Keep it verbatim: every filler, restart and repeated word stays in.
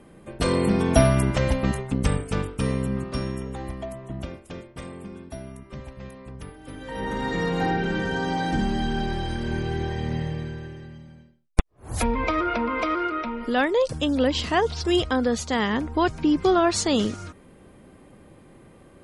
Learning English helps me understand what people are saying.